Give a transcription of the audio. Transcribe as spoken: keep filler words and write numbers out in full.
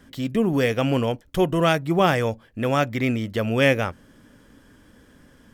kinduru wega muno tondu rangi wayo ni wa green jamu wega.